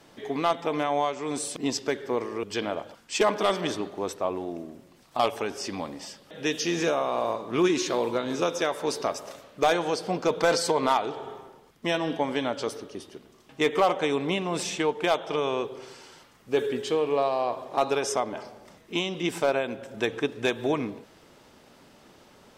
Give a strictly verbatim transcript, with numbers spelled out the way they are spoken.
Cumnată mi-au ajuns inspector general și am transmis lucrul ăsta lui Alfred Simonis. Decizia lui și a organizației a fost asta. Dar eu vă spun că personal, mie nu-mi convine această chestiune. E clar că e un minus și o piatră de picior la adresa mea. Indiferent de cât de bun